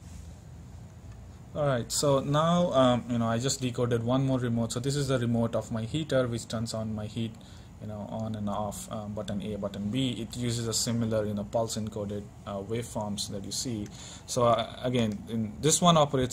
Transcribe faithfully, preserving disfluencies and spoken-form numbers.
Alright, so now um, you know, I just decoded one more remote. So this is the remote of my heater, which turns on my heat, you know, on and off, um, button A, button B. It uses a similar, you know, pulse encoded uh, waveforms that you see. So uh, again, in this one operates